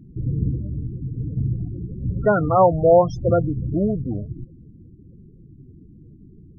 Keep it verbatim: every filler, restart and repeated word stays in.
O canal mostra de tudo.